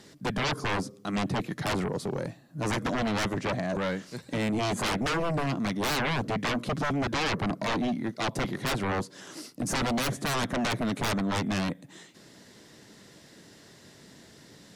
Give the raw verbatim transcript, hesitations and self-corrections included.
the door closed, I'm going to take your Kaiser rolls away. That was like the only leverage I had. Right. And he's like, no, no, no. I'm like, yeah, yeah, dude, don't keep leaving the door open. I'll eat your, I'll take your Kaiser rolls. And so the next time I come back in the cabin late night,